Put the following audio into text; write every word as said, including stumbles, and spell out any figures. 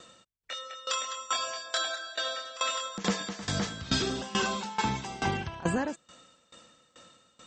А зараз